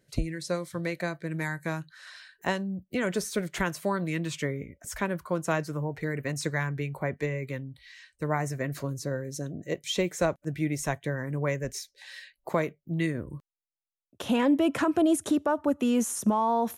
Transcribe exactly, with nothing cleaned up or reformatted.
fifteen or so for makeup in America. And, you know, just sort of transform the industry. It's kind of coincides with the whole period of Instagram being quite big and the rise of influencers. And it shakes up the beauty sector in a way that's quite new. Can big companies keep up with these small